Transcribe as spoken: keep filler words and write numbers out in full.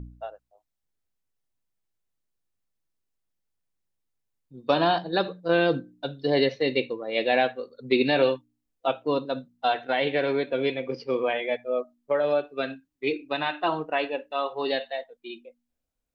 रहता हूँ। बना मतलब अ, अब जो है जैसे देखो भाई, अगर आप बिगनर हो तो आपको मतलब ट्राई करोगे तभी ना कुछ हो पाएगा। तो अब थोड़ा बहुत बन भी- बनाता हूँ, ट्राई करता हूँ, हो जाता है तो ठीक है।